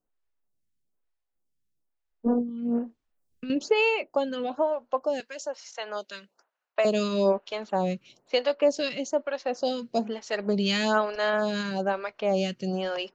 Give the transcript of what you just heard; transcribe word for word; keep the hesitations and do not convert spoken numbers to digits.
Mm, mm, sí, cuando bajo un poco de peso sí se notan, pero quién sabe. Siento que eso ese proceso, pues, le serviría a una dama que haya tenido hijos.